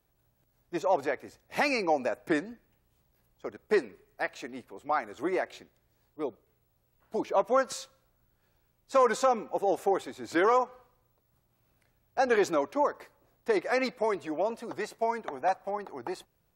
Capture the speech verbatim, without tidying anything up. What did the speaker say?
This object is hanging on that pin, so the pin action equals minus reaction will push upwards. So the sum of all forces is zero, and there is no torque. Take any point you want to, this point or that point or this.